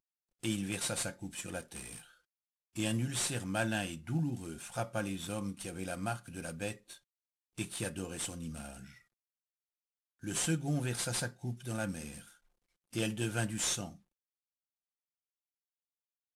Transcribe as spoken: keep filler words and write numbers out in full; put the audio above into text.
et il versa sa coupe sur la terre. Et un ulcère malin et douloureux frappa les hommes qui avaient la marque de la bête et qui adoraient son image. Le second versa sa coupe dans la mer, et elle devint du sang.